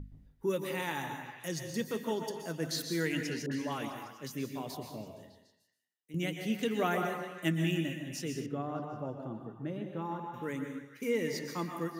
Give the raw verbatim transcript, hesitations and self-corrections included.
who have had as difficult of experiences in life as the Apostle Paul did. And yet he could write it and mean it and say, the God of all comfort. May God bring his comfort